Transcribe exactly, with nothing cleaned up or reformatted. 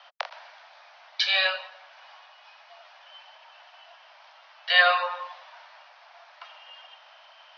two, do,